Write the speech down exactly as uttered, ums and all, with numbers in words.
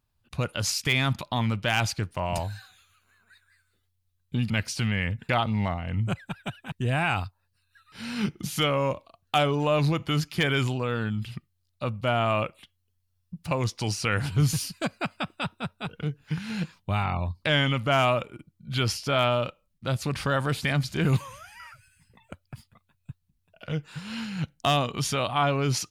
put a stamp on the basketball next to me, got in line. Yeah. So I love what this kid has learned about postal service. Wow. And about just, uh, that's what forever stamps do. uh, so I was